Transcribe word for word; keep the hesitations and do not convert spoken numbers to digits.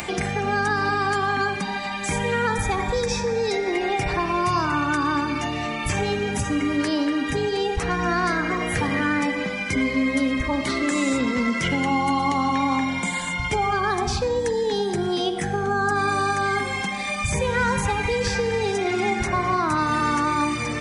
一颗小小的石头，轻轻地踏在泥土之中。我是一颗小小的石头。